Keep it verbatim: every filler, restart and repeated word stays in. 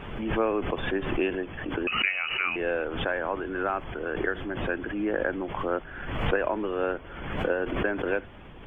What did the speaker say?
Ivo, bassist, Erik, uh, zij hadden inderdaad uh, eerst met z'n drieën en nog uh, twee andere uh, de band Red